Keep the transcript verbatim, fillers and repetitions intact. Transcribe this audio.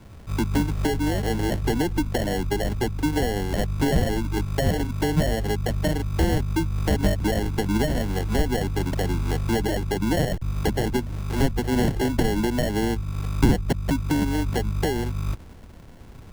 Sucede en la genética de la efectiva actual está el tema de rechazar todo sistema de autoridad, no de autoritarismo, no de autoridad. Entonces, no tenemos un problema de